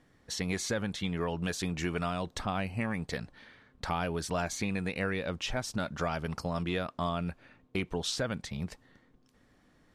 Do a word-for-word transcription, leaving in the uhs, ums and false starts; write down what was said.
His seventeen-year-old missing juvenile, Ty Harrington. Ty was last seen in the area of Chestnut Drive in Columbia on April seventeenth.